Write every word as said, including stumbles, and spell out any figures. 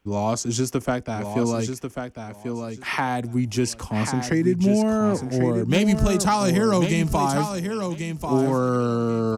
lost. It's just the fact that lost. I feel like it's just the fact that I feel like had we just concentrated we more, just concentrated or maybe more, play Tyler Hero game five, Tyler Hero game five, or